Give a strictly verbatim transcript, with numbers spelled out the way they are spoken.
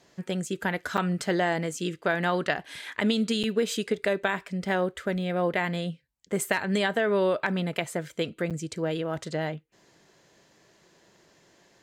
things you've kind of come to learn as you've grown older. I mean, do you wish you could go back and tell twenty-year-old Annie this, that, and the other? Or, I mean, I guess everything brings you to where you are today.